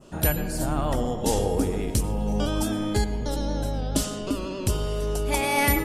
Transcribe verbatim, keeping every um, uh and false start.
Tránh sao bồi hồi.